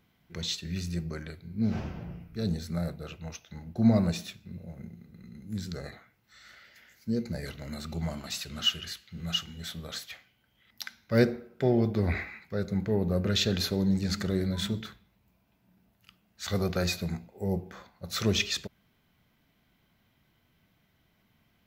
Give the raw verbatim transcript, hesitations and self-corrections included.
почти везде были. Ну, я не знаю даже, может, гуманность, ну, не знаю. Нет, наверное, у нас гуманности в нашем государстве. По этому поводу, по этому поводу обращались в Аламединский районный суд с ходатайством об отсрочке исполнения.